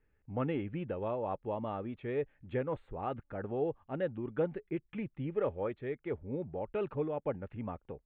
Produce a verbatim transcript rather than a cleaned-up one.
મને એવી દવાઓ આપવામાં આવી છે જેનો સ્વાદ કડવો અને દુર્ગંધ એટલી તીવ્ર હોય છે કે હું બોટલ ખોલવા પણ નથી માંગતો.